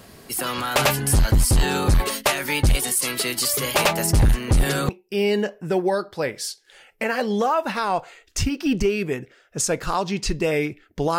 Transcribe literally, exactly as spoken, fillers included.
You throw my life into the sewer. Every day's the same shit, just to hate that's kinda new. In the workplace. And I love how Tiki David, a Psychology Today blog